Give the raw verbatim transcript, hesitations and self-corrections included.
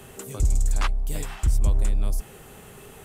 fucking kite, yeah, smoking no.